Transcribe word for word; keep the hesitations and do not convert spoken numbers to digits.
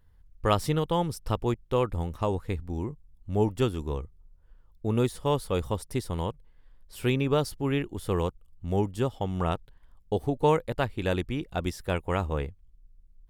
প্ৰাচীনতম স্থাপত্যৰ ধ্বংসাবশেষবোৰ মৌৰ্য যুগৰ; ঊনৈশ শ ছয়ষষ্ঠি চনত শ্ৰীনিবাসপুৰীৰ ওচৰত মৌৰ্য সম্ৰাট অশোকৰ এটা শিলালিপি আৱিষ্কাৰ কৰা হয়।